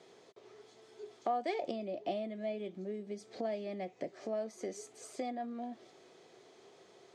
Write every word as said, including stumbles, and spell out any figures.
Are there any animated movies playing at the closest cinema?